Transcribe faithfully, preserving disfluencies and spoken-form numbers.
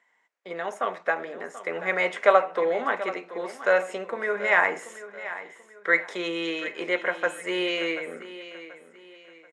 E não são vitaminas. Tem um remédio que ela toma que ele custa cinco mil reais. Porque ele é pra fazer